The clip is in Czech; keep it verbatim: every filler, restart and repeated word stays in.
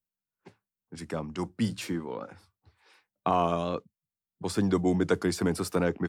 Říkám, do píči, vole. A poslední dobou mi tak, když se mi něco stane, jak mi